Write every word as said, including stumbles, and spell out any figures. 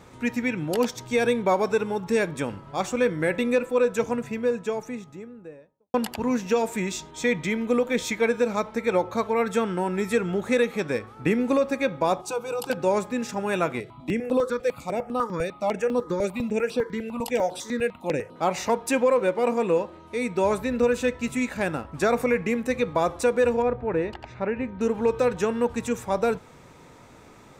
পৃথিবীর most caring বাবাদের মধ্যে একজন। আসলে ম্যাটিং এর পরে যখন ফিমেল জফিশ ডিম দেয় তখন পুরুষ জফিশ সেই ডিমগুলোকে শিকারীদের হাত থেকে রক্ষা করার জন্য নিজের মুখে রেখে দেয়। ডিমগুলো থেকে বাচ্চা বেরোতে দশ দিন সময় লাগে। ডিমগুলো যাতে খারাপ না হয় তার জন্য দশ দিন ধরে সে ডিমগুলোকে অক্সিজেনেট করে। আর সবচেয়ে বড় ব্যাপার হলো এই দশ দিন ধরে সে কিছুই খায় না, যার ফলে ডিম থেকে বাচ্চা বের হওয়ার পরে শারীরিক দুর্বলতার জন্য কিছু ফাদার